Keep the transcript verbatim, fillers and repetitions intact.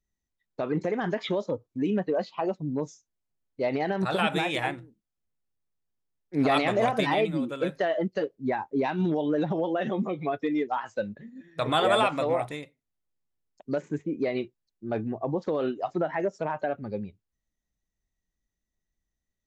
طب انت ليه ما عندكش وسط؟ ليه ما تبقاش حاجه في النص؟ يعني انا متفق هلعب ايه معاك يا يا عم؟ عم. يعني هلعب يا عم العب مجموعتين يعني، هو ده العادي. انت اللي- انت يا يا عم والله لا والله لو مجموعتين يبقى احسن. طب ما انا يعني بلعب بس هو، مجموعتين. بس في يعني مجموعه، بص هو افضل حاجه الصراحه ثلاث مجاميع.